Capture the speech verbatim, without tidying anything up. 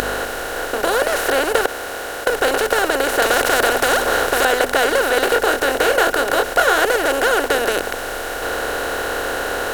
Bonus రెండు పెంచుతామనే సమాచారంతో వాళ్ళ కళ్ళు వెలిగిపోతుంటే నాకు గొప్ప ఆనందంగా ఉంటుంది.